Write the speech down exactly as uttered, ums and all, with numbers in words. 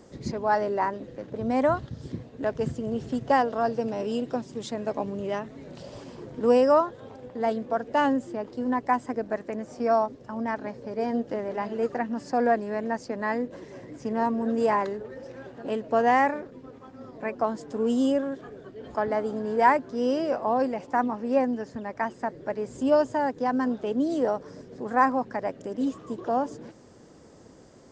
llevó adelante. Primero, lo que significa el rol de MEVIR construyendo comunidad. Luego, la importancia que una casa que perteneció a una referente de las letras, no solo a nivel nacional, sino mundial, el poder reconstruir con la dignidad que hoy la estamos viendo. Es una casa preciosa que ha mantenido sus rasgos característicos.